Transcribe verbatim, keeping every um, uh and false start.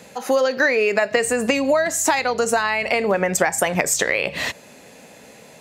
will agree that this is the worst title design in women's wrestling history.